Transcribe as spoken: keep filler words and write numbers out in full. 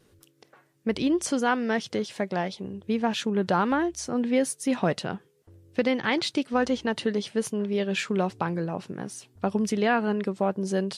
Mit ihnen zusammen möchte ich vergleichen, wie war Schule damals und wie ist sie heute? Für den Einstieg wollte ich natürlich wissen, wie ihre Schullaufbahn gelaufen ist, warum sie Lehrerin geworden sind